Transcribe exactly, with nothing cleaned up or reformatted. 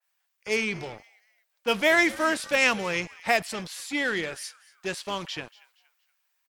Abel. The very first family had some serious dysfunction.